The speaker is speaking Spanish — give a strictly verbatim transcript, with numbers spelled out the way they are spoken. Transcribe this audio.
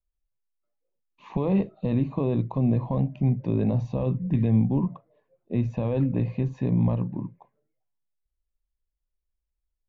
Fue el hijo del conde Juan V de Nassau-Dillenburg e Isabel de Hesse-Marburg.